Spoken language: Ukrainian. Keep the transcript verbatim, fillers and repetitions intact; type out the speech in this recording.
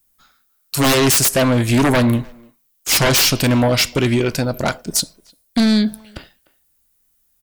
твоєї системи вірувань в щось, що ти не можеш перевірити на практиці. Mm.